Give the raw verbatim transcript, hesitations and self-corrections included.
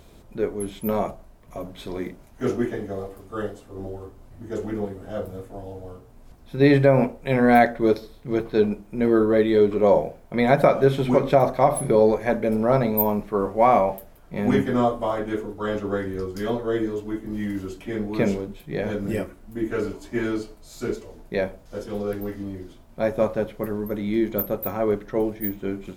that was not obsolete. Because we can go out for grants for more, because we don't even have enough for all of our. So these don't interact with, with the newer radios at all. I mean, I thought this was we, what South Coffeyville had been running on for a while. And we cannot buy different brands of radios. The only radios we can use is Kenwood's. Kenwood's, yeah. And yeah. Because it's his system. Yeah. That's the only thing we can use. I thought that's what everybody used. I thought the highway patrols used those as